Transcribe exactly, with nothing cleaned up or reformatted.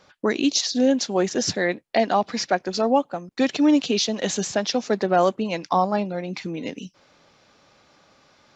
where each student's voice is heard and all perspectives are welcome. Good communication is essential for developing an online learning community.